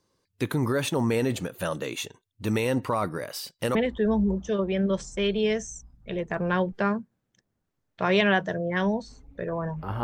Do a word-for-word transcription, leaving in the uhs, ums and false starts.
The Congressional Management Foundation, Demand Progress. And también estuvimos mucho viendo series, El Eternauta. Todavía no la terminamos, pero bueno. Ajá.